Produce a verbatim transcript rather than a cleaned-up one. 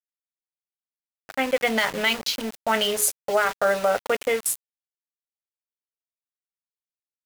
kind of in that nineteen twenties flapper look, which is